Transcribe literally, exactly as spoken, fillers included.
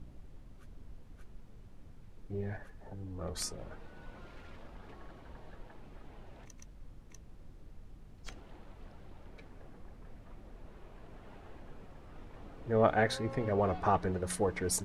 Yeah, Hermosa. You know what? I actually think I want to pop into the fortress